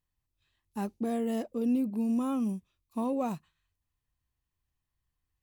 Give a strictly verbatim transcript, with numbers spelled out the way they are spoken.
Àpẹẹrẹ onígun márùn-ún kan wà.